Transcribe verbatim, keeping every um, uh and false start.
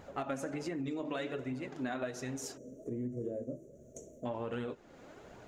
आप ऐसा कीजिए, न्यू अप्लाई कर दीजिए, नया लाइसेंस क्रिएट हो जाएगा और